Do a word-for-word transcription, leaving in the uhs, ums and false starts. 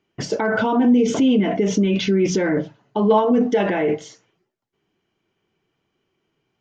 are commonly seen at this nature reserve, along with dugites.